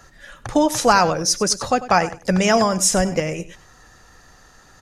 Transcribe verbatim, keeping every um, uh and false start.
Paul Flowers was caught by the Mail on Sunday